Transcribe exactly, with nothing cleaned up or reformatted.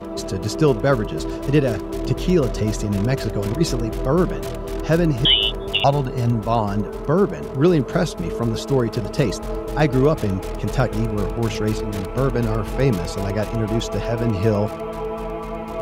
to distilled beverages. They did a tequila tasting in Mexico, and recently bourbon. Heaven Hill bottled in bond bourbon really impressed me from the story to the taste. I grew up in Kentucky where horse racing and bourbon are famous, and I got introduced to Heaven Hill